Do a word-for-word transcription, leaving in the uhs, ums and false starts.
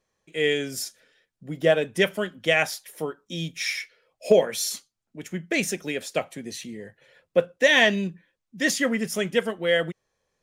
is we get a different guest for each horse, which we basically have stuck to this year. But then this year we did something different where we